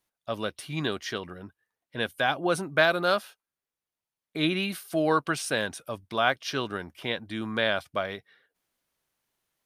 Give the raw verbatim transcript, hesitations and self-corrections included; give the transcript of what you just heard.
of Latino children. And if that wasn't bad enough, eighty-four percent of black children can't do math by